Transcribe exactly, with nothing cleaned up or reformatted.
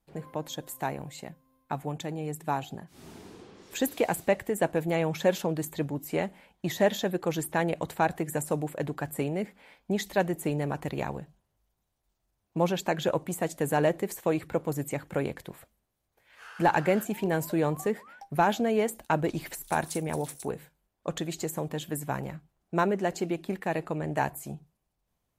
potrzeb stają się, a włączenie jest ważne. Wszystkie aspekty zapewniają szerszą dystrybucję i szersze wykorzystanie otwartych zasobów edukacyjnych niż tradycyjne materiały. Możesz także opisać te zalety w swoich propozycjach projektów. Dla agencji finansujących ważne jest, aby ich wsparcie miało wpływ. Oczywiście są też wyzwania. Mamy dla Ciebie kilka rekomendacji.